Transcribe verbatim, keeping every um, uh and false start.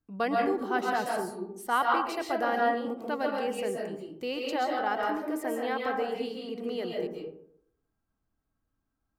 Bantu भाषासु सापेक्षपदानि मुक्तवर्गे सन्ति, ते च प्राथमिकसंज्ञापदैः निर्मीयन्ते।